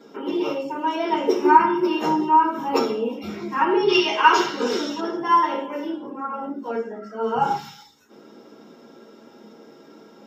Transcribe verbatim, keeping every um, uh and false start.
हामीले समयलाई ध्यान दिउन भने हामीले आफ्नो सफलतालाई पनि गुमाउनु पर्दछ।